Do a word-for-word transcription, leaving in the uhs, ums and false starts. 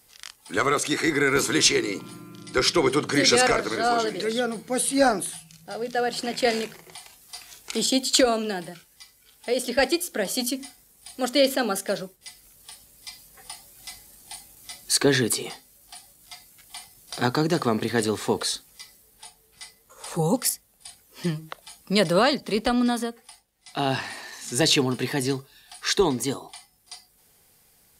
Для воровских игр и развлечений. Да что вы тут, Гриша, с картами разложили? Да я, ну, пасьянс. А вы, товарищ начальник, ищите, что вам надо. А если хотите, спросите. Может, я и сама скажу. Скажите, а когда к вам приходил Фокс? Фокс? Хм, дня два или три тому назад. А зачем он приходил? Что он делал?